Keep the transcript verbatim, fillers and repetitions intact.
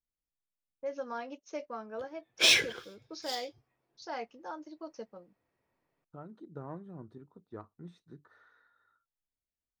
Ne zaman gitsek mangala hep tavuk yapıyoruz. Bu sefer, bu seferki de antrikot yapalım. Sanki daha önce antrikot yapmıştık.